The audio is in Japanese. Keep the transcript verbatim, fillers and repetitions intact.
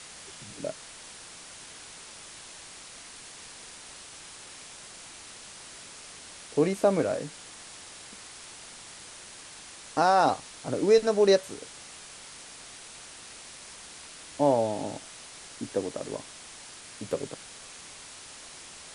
لا鳥侍。ああ、あの上登るやつ。ああ、行ったことあるわ。行ったことある。